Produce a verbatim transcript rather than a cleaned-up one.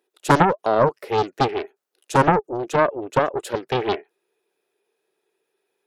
چلو آؤ کھیلتے ہیں، چلو اونچا اونچا اچھلتے ہیں۔